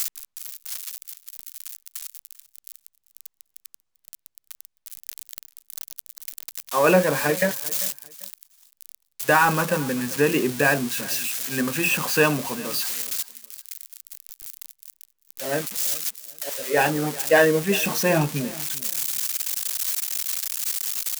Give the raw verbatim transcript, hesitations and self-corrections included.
اقول لك على حاجه. ده عامه بالنسبه لي ابداع المسلسل، ان مفيش شخصيه مقدسه. تمام. يعني يعني مفيش شخصيه هتموت.